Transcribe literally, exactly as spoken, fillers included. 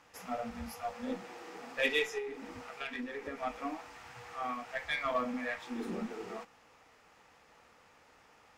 అనిపిస్తుంది. దయచేసి అట్లాంటివి జరిగితే మాత్రం ఖచ్చితంగా వాళ్ళ మీద యాక్షన్ తీసుకోవడం జరుగుతాం.